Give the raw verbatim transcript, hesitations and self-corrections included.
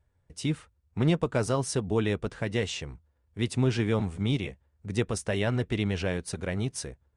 Мотив мне показался более подходящим, ведь мы живем в мире, где постоянно перемежаются границы,